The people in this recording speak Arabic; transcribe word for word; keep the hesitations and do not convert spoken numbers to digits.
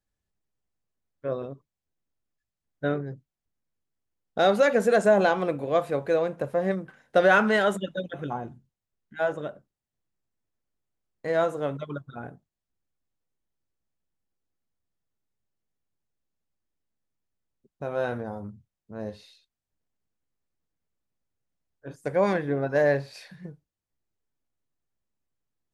خلاص. تمام. انا بسألك اسئله سهله يا عم من الجغرافيا وكده وانت فاهم. طب يا عم، ايه اصغر دوله في العالم؟ ايه اصغر ايه اصغر دوله في العالم؟ تمام يا عم. ماشي. الثقافه مش ببلاش.